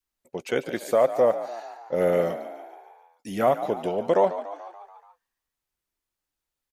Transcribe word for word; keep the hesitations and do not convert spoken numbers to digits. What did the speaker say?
po četiri sata e, jako dobro,